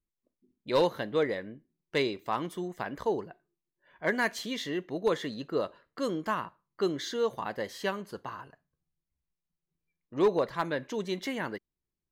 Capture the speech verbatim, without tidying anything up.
有很多人被房租烦透了，而那其实不过是一个更大更奢华的箱子罢了。如果他们住进这样的